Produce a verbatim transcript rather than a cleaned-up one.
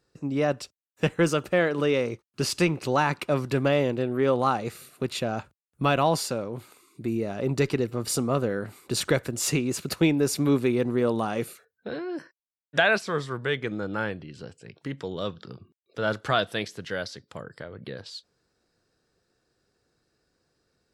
and yet there is apparently a distinct lack of demand in real life, which uh, might also be uh, indicative of some other discrepancies between this movie and real life. Eh, dinosaurs were big in the nineties, I think. People loved them. But that's probably thanks to Jurassic Park, I would guess.